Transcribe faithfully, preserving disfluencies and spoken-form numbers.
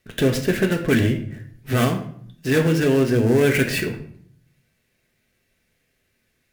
Docteur Stéphanopoli, vingt, zéro zéro zéro Ajaccio.